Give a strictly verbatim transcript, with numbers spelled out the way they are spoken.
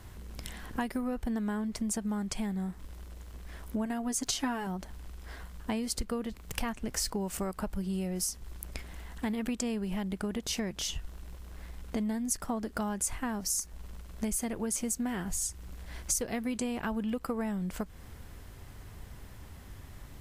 I grew up in the mountains of Montana. When I was a child, I used to go to Catholic school for a couple years, and every day we had to go to church. The nuns called it God's house. They said it was His Mass. So every day I would look around for